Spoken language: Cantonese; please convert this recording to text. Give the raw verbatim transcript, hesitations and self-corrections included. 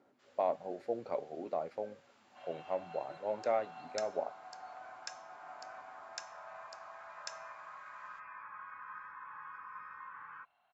八號風球好大風，紅磡環安街而家環。